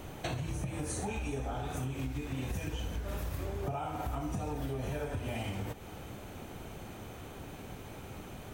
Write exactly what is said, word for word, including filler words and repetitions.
He's being squeaky about it so he can get the attention. But I'm, I'm telling you ahead of the game,